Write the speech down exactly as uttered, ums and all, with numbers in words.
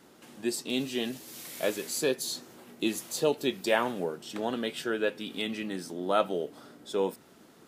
this engine, as it sits, is tilted downwards. You want to make sure that the engine is level. So if